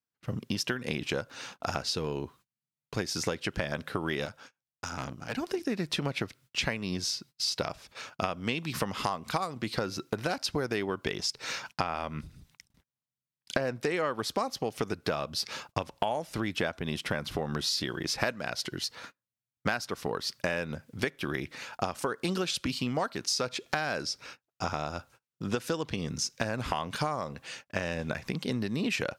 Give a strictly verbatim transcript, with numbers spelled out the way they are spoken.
from Eastern Asia. Uh, so places like Japan, Korea. Um, I don't think they did too much of Chinese stuff. Uh, maybe from Hong Kong, because that's where they were based. Um, and they are responsible for the dubs of all three Japanese Transformers series, Headmasters, Master Force, and Victory, uh, for English-speaking markets such as uh, the Philippines and Hong Kong, and I think Indonesia.